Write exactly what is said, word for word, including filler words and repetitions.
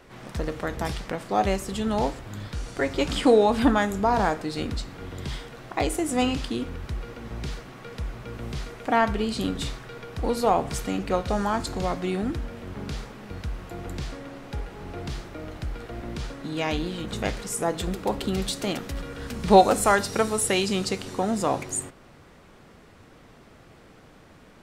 Vou teleportar aqui pra floresta de novo, porque aqui o ovo é mais barato, gente. Aí vocês vêm aqui pra abrir, gente, os ovos. Tem aqui o automático, eu vou abrir um. E aí, gente, vai precisar de um pouquinho de tempo. Boa sorte pra vocês, gente, aqui com os ovos.